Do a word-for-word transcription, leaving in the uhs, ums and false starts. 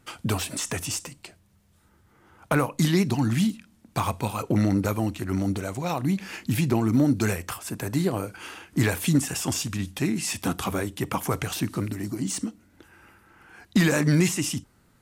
dans une statistique. Alors, il est dans lui, par rapport au monde d'avant, qui est le monde de l'avoir, lui, il vit dans le monde de l'être. C'est-à-dire, euh, il affine sa sensibilité, c'est un travail qui est parfois perçu comme de l'égoïsme. Il a une nécessité.